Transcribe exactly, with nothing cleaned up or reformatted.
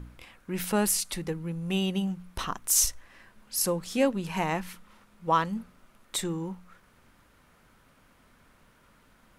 refers to the remaining parts. So here we have one, two,